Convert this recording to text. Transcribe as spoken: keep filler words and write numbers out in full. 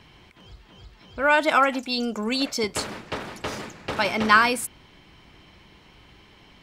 We're already, already being greeted by a nice